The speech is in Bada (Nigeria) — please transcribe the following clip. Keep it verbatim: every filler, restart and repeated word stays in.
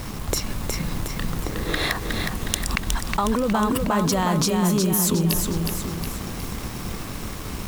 Anglo Bank Baja Jinsu.